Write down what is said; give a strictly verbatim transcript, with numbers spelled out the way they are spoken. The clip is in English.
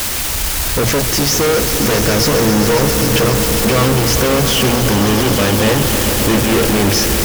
The practicer that does not involve drunk hysterics shouldn't be needed by men with weird names.